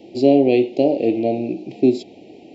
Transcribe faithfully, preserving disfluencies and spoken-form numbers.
Reza Hernán Jesus